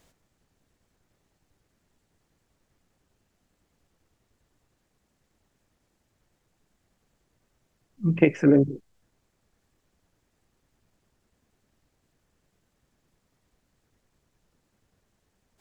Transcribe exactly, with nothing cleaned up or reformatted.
O que que você lembra?